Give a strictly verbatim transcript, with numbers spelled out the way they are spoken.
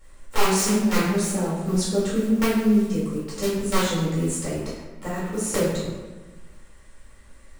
Farciumna herself must go to Edinburgh immediately to take possession of the estate. That was certain.